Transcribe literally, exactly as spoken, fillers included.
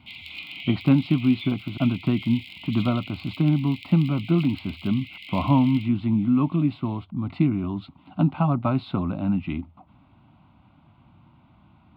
Extensive research was undertaken to develop a sustainable timber building system for homes using locally sourced materials and powered by solar energy.